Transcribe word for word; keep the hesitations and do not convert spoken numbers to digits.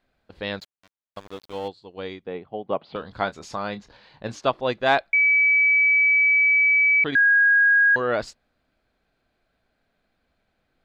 the fans some of those goals, the way they hold up certain kinds of signs and stuff like that. Pretty more uh,